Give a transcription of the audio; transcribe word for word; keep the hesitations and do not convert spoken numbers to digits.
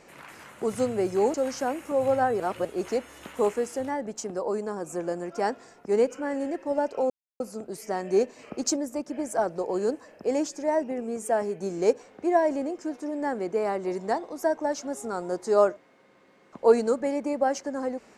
Uzun ve yoğun çalışan provalar yapan ekip profesyonel biçimde oyuna hazırlanırken yönetmenliğini Polat Oğuz'un üstlendiği İçimizdeki Biz adlı oyun eleştirel bir mizahi dille bir ailenin kültüründen ve değerlerinden uzaklaşmasını anlatıyor. Oyunu Belediye Başkanı Haluk